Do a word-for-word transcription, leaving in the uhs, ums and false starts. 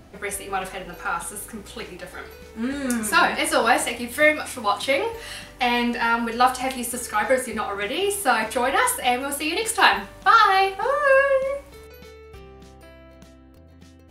breast that you might have had in the past is completely different. Mm. So as always, thank you very much for watching, and um, we'd love to have you subscribers if you're not already, so join us and we'll see you next time. Bye! Bye!